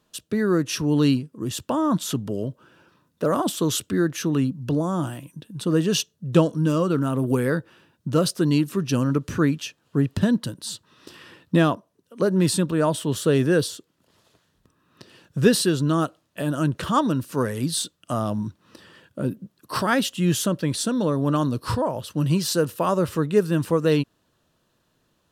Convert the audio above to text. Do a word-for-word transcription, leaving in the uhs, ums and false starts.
spiritually responsible, they're also spiritually blind. And so they just don't know, they're not aware, thus the need for Jonah to preach repentance. Now, let me simply also say this. This is not an uncommon phrase. Um, uh, Christ used something similar when on the cross, when he said, Father, forgive them, for they